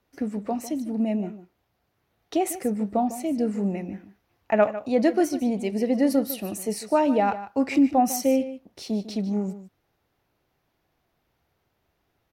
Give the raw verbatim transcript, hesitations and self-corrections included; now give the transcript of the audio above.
que vous pensez de vous-même? Qu'est-ce que vous pensez de vous-même? Alors, il y a deux possibilités, vous avez deux options. C'est soit il n'y a aucune pensée qui, qui vous